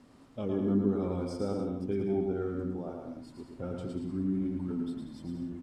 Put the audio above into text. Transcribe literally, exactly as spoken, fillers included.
I remember how I sat at a table there in the blackness, with patches of green and crimson swinging